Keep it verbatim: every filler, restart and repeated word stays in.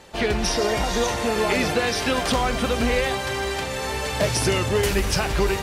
So they have the option of is there still time for them here? Exeter really tackled it.